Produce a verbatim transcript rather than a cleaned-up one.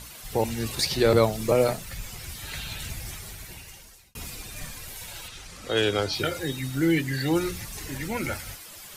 pour emmener tout ce qu'il y avait en bas là. Ouais, là, c'est... Ah, et du bleu et du jaune, et du monde là.